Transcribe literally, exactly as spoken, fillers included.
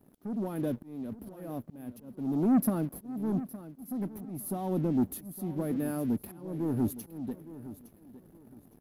could wind up being a playoff matchup. And in the meantime, Cleveland looks like a pretty solid number two seed right now. The caliber has turned to